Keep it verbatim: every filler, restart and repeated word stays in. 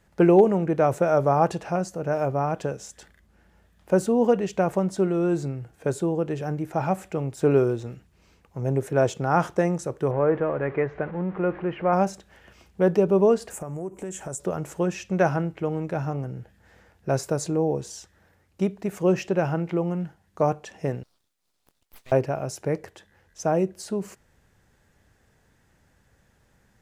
Belohnung du dafür erwartet hast oder erwartest. Versuche dich davon zu lösen, versuche dich an die Verhaftung zu lösen. Und wenn du vielleicht nachdenkst, ob du heute oder gestern unglücklich warst, wird dir bewusst, vermutlich hast du an Früchten der Handlungen gehangen. Lass das los. Gib die Früchte der Handlungen Gott hin. Zweiter Aspekt, sei zufrieden.